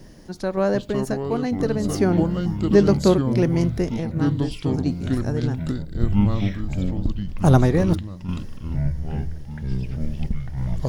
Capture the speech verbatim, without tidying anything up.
Nuestra rueda de Nuestra prensa rueda con la intervención, con la intervención del doctor Clemente del Hernández doctor Rodríguez. Clemente Adelante. Hernández Rodríguez. A la mayoría de los...